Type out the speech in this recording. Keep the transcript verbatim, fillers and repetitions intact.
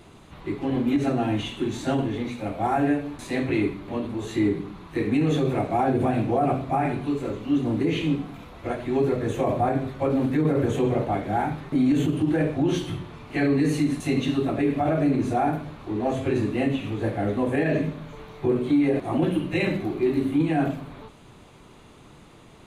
Economiza na instituição onde a gente trabalha. Sempre quando você termina o seu trabalho, vai embora, pague todas as luzes, não deixe para que outra pessoa pague, porque pode não ter outra pessoa para pagar, e isso tudo é custo. Quero nesse sentido também parabenizar o nosso presidente José Carlos Novelli, porque há muito tempo ele vinha